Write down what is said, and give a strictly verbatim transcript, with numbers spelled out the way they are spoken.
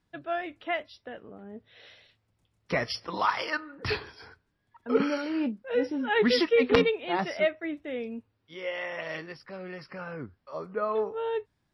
The boat catch that lion. Catch the lion! I'm in the lead. This is, I we just should keep getting into everything. Yeah, let's go, let's go. Oh no.